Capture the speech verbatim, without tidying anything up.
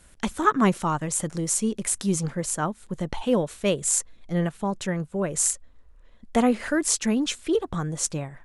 "I thought my father," said Lucy, excusing herself with a pale face and in a faltering voice, "that I heard strange feet upon the stair."